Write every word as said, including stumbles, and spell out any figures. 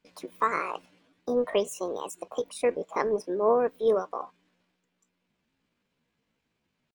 to five, increasing as the picture becomes more viewable.